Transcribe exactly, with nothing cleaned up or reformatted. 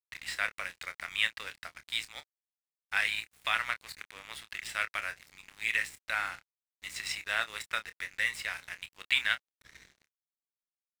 utilizar para el tratamiento del tabaquismo. Hay fármacos que podemos utilizar para disminuir esta necesidad o esta dependencia a la nicotina.